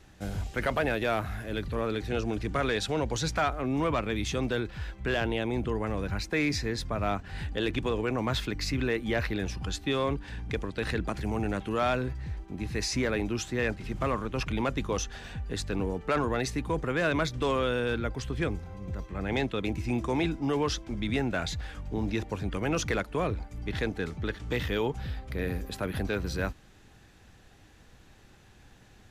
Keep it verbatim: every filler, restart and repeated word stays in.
Precampaña ya electoral de elecciones municipales. Bueno, pues esta nueva revisión del planeamiento urbano de Gasteiz es para el equipo de gobierno más flexible y ágil en su gestión, que protege el patrimonio natural, dice sí a la industria y anticipa los retos climáticos. Este nuevo plan urbanístico prevé además do, la construcción de planeamiento de veinticinco mil nuevas viviendas, un diez por ciento menos que el actual vigente, el P G U, que está vigente desde hace